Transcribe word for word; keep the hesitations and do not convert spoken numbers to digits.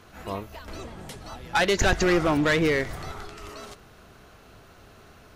I just got three of them right here.